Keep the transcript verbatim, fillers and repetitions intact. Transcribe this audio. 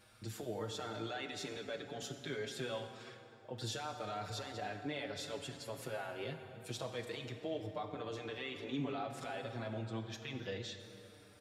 Daarvoor staan leiders in de, bij de constructeurs, terwijl op de zaterdagen zijn ze eigenlijk nergens ten opzichte van Ferrari. Hè? Verstappen heeft één keer pole gepakt, maar dat was in de regen in Imola op vrijdag en hij won toen ook de sprintrace.